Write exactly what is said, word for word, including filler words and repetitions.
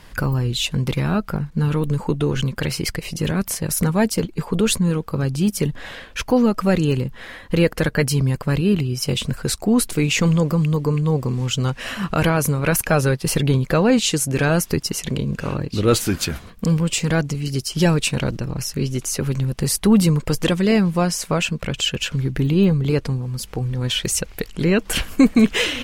Николаевич Андриака, народный художник Российской Федерации, основатель и художественный руководитель школы акварели, ректор Академии акварели и изящных искусств, и еще много-много-много можно разного рассказывать о Сергее Николаевиче. Здравствуйте, Сергей Николаевич. Здравствуйте. Мы очень рады видеть, я очень рада вас видеть сегодня в этой студии. Мы поздравляем вас с вашим прошедшим юбилеем. Летом вам исполнилось шестьдесят пять лет.